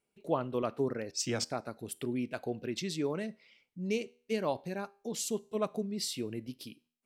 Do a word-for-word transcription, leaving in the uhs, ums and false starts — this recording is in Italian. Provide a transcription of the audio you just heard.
quando la torre sia stata costruita con precisione, né per opera o sotto la commissione di chi.